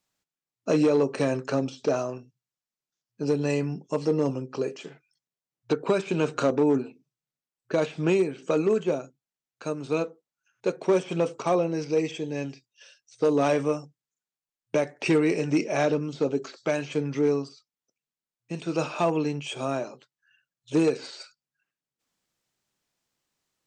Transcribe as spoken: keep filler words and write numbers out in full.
a yellow can comes down in the name of the nomenclature. The question of Kabul, Kashmir, Fallujah comes up. The question of colonization and saliva, bacteria in the atoms of expansion drills, into the howling child. This